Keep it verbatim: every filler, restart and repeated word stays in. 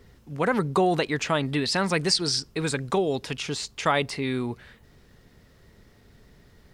whatever goal that you're trying to do. It sounds like this was, it was a goal to just try to